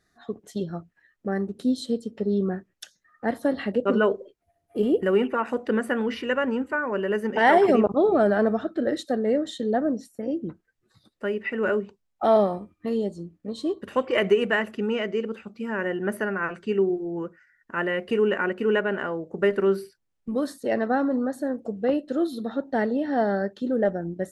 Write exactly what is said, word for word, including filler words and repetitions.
حطيها. ما عندكيش هاتي كريمة. عارفة الحاجات طب اللي لو ايه. لو ينفع احط مثلا وش لبن ينفع ولا لازم قشطه ايوه، ما وكريمه؟ هو انا أنا بحط القشطة اللي هي وش اللبن السائل. طيب حلو قوي. اه هي دي ماشي. بتحطي قد ايه بقى؟ الكميه قد ايه اللي بتحطيها على ال- مثلا على الكيلو، على كيلو على كيلو لبن او كوبايه رز؟ بصي انا بعمل مثلا كوباية رز بحط عليها كيلو لبن بس.